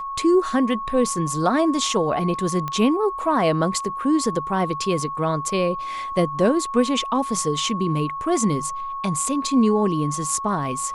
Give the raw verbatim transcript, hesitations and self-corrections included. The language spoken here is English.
Two hundred persons lined the shore, and it was a general cry amongst the crews of the privateers at Grande Terre that those British officers should be made prisoners and sent to New Orleans as spies.